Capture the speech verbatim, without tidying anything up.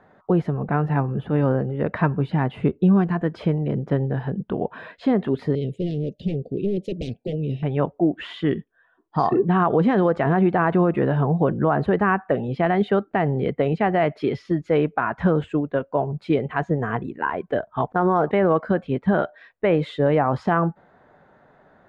为什么刚才我们说有人觉得看不下去？因为它的牵连真的很多。现在主持人也非常的痛苦，因为这把弓也很有故事。好，那我现在如果讲下去，大家就会觉得很混乱，所以大家等一下，但修蛋也等一下再解释这一把特殊的弓箭它是哪里来的。好，那么菲罗克铁特被蛇咬伤，